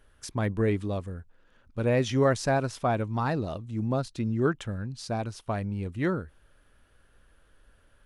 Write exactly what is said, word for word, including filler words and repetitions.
my brave lover. But as you are satisfied of my love, you must in your turn satisfy me of yours.